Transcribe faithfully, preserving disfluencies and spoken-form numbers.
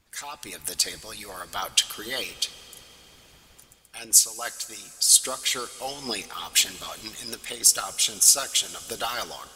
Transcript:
copy of the table you are about to create, and select the Structure Only option button in the Paste Options section of the dialog.